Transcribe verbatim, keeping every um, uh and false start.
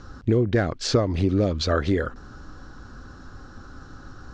No doubt some he loves are here.